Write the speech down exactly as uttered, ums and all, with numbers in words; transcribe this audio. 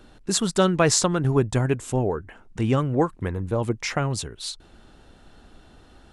This was done by someone who had darted forward, the young workman in velvet trousers.